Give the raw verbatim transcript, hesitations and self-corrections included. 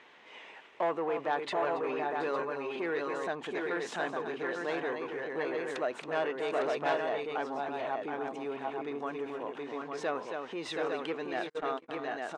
All the way back to when we will, when we hear it sung for the first time, but we hear it later. It's like, not a day goes by that I won't be happy with you, and it'll be wonderful. So he's really given that song, given that